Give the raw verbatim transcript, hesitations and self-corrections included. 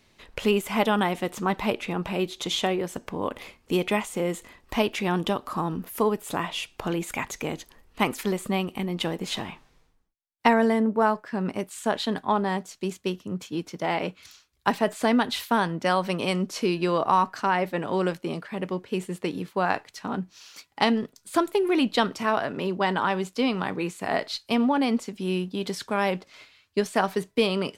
Please head on over to my Patreon page to show your support. The address is patreon.com forward slash Polly Scattergood. Thanks for listening and enjoy the show. Erilyn, welcome. It's such an honour to be speaking to you today. I've had so much fun delving into your archive and all of the incredible pieces that you've worked on. Um, something really jumped out at me when I was doing my research. In one interview, you described yourself as being